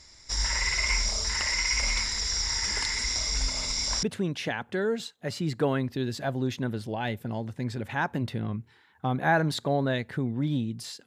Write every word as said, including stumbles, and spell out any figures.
Between chapters, as he's going through this evolution of his life and all the things that have happened to him, um, Adam Skolnick, who reads